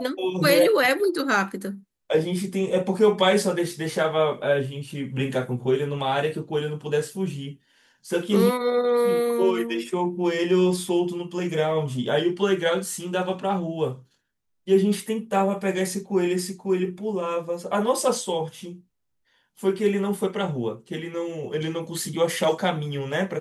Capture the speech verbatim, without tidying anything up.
Não, o coelho é muito rápido. A gente tem. É porque o pai só deix- deixava a gente brincar com o coelho numa área que o coelho não pudesse fugir. Só que a gente foi e Hum, deixou o coelho solto no playground. Aí o playground sim dava pra rua. E a gente tentava pegar esse coelho, esse coelho pulava. A nossa sorte foi que ele não foi pra rua, que ele não, ele não conseguiu achar o caminho, né,